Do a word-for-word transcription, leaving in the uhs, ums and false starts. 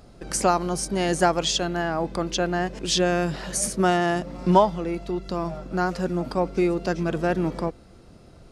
Slávnostne završené a ukončené, že sme mohli túto nádhernú kópiu, takmer vernú kópiu